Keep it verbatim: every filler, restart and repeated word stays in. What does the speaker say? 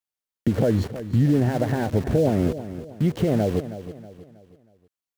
because you didn't have a half a point, you can't over.